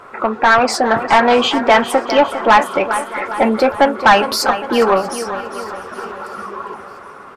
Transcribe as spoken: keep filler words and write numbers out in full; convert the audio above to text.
Comparison of energy density of plastics in different types of fuels.